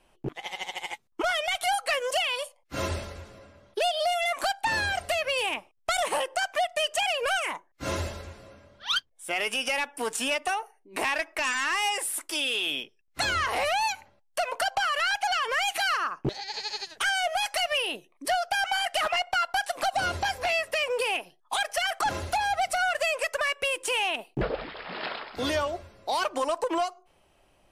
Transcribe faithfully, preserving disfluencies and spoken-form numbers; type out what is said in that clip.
माना कि वो गंजे लिल्ली मैडम को ताड़ते भी हैं, पर है तो अपने टीचर ही ना। सर जी जरा पूछिए तो घर कहाँ है इसकी? कहाँ है? तुमको बारात लाना है का? आना कभी, जूता मार के हमारे पापा तुमको वापस भेज देंगे और चार कुत्ते भी छोड़ देंगे तुम्हारे पीछे। ले आओ और बोलो तुम लोग।